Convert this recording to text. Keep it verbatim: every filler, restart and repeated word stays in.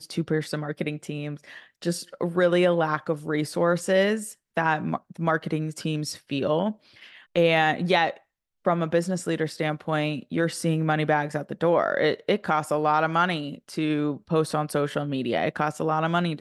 two-person marketing teams, just really a lack of resources that mar- marketing teams feel. And yet, from a business leader standpoint, you're seeing money bags at the door. It it costs a lot of money to post on social media. It costs a lot of money